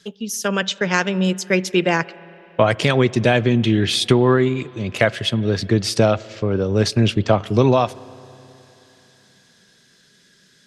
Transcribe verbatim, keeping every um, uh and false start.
Thank you so much for having me. It's great to be back. Well, I can't wait to dive into your story and capture some of this good stuff for the listeners. We talked a little off